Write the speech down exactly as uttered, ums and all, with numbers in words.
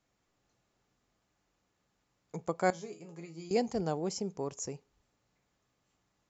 покажи ингредиенты на восемь порций